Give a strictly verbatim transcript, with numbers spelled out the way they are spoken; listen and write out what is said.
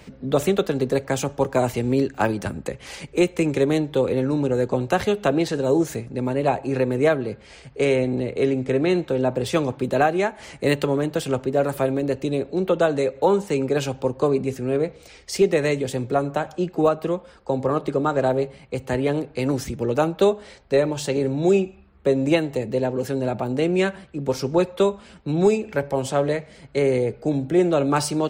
doscientos treinta y tres casos por cada cien mil habitantes. Este incremento en el número de contagios también se traduce de manera irremediable en el incremento en la presión hospitalaria. En estos momentos el Hospital Rafael Méndez tiene un total de once ingresos por COVID diecinueve, siete de ellos en planta y cuatro con pronóstico más grave estarían en U C I. Por lo tanto, debemos seguir muy pendientes de la evolución de la pandemia y, por supuesto, muy responsables, eh, cumpliendo al máximo